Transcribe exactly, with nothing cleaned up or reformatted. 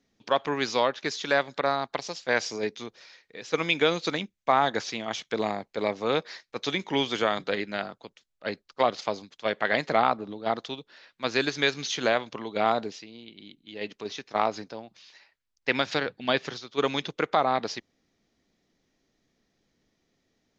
próprio resort que eles te levam para essas festas. Aí tu, se eu não me engano, tu nem paga, assim, eu acho, pela, pela van, tá tudo incluso já, daí na... Aí, claro, tu, faz, tu vai pagar a entrada, lugar, tudo, mas eles mesmos te levam para o lugar, assim, e, e aí depois te trazem. Então, tem uma, uma infraestrutura muito preparada, assim.